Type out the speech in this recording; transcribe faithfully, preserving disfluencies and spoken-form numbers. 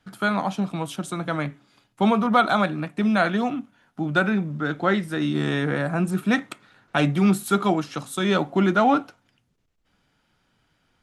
فعلا عشرة خمستاشر سنة كمان. فهم دول بقى الأمل إنك تبني عليهم بمدرب كويس زي هانز فليك، هيديهم الثقة والشخصية وكل دوت.